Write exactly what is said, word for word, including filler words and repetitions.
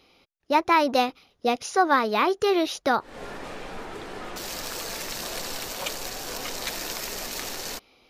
屋台で焼きそば焼いてる人。